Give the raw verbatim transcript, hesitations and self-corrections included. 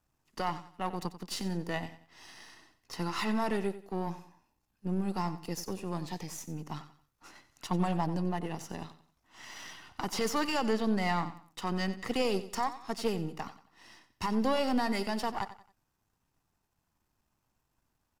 라고 덧붙이는데 제가 할 말을 잃고 눈물과 함께 소주 원샷 했습니다. 정말 맞는 말이라서요. 아, 제 소개가 늦었네요. 저는 크리에이터 허지혜입니다. 반도에 흔한 애견샵 아...